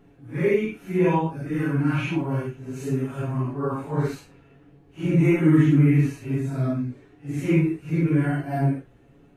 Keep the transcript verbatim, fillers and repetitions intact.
They feel that they have a national right to the city of Hebron, where, of course, King David originally made his, his, um, his king, kingdom there, and